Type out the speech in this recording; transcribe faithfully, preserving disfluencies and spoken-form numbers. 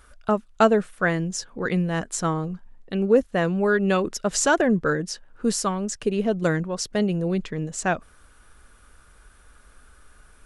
of other friends were in that song, and with them were notes of southern birds whose songs Kitty had learned while spending the winter in the South.